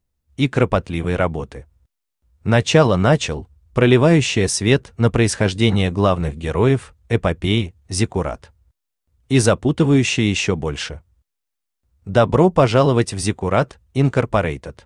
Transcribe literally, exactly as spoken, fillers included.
и кропотливой работы. Начало начал, проливающее свет на происхождение главных героев эпопеи Зиккурат. И запутывающее еще больше. Добро пожаловать в Зиккурат Инкорпорейтед.